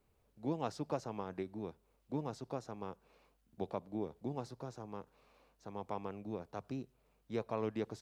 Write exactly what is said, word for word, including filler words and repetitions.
Gue gak suka sama adik gue, gue gak suka sama bokap gue, gue gak suka sama sama paman gue. Tapi ya kalau dia